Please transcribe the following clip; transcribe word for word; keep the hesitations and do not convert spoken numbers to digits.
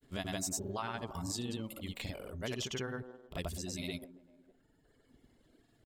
events live on Zoom. You can register by visiting